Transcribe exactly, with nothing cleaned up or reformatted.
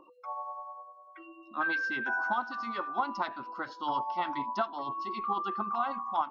Let me see. The quantity of one type of crystal can be doubled to equal the combined quantity